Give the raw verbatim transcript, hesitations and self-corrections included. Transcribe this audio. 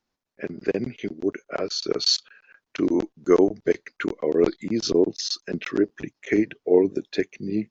And then he would ask us to go back to our easels and replicate all the techniques